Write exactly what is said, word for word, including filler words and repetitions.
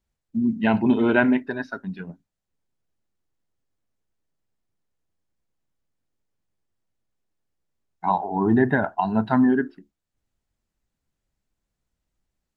Yani bunu öğrenmekte ne sakınca var? Ya o öyle de anlatamıyorum ki.